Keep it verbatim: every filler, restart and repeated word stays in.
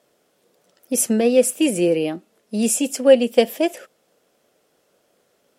Isemma-yas Tiziri, yis-i yettwali tafat.